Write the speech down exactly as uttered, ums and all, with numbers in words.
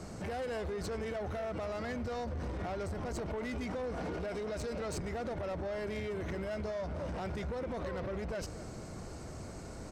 Que hay la definición de ir a buscar al Parlamento, a los espacios políticos, la articulación entre los sindicatos para poder ir generando anticuerpos que nos permitan